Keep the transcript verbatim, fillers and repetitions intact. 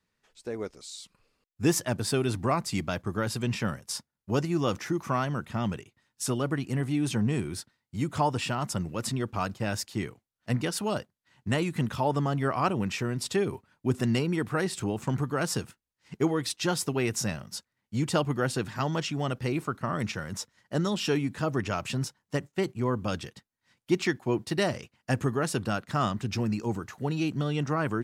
Stay with us. This episode is brought to you by Progressive Insurance. Whether you love true crime or comedy, celebrity interviews or news, you call the shots on what's in your podcast queue. And guess what? Now you can call them on your auto insurance too with the Name Your Price tool from Progressive. It works just the way it sounds. You tell Progressive how much you want to pay for car insurance, and they'll show you coverage options that fit your budget. Get your quote today at progressive dot com to join the over twenty-eight million drivers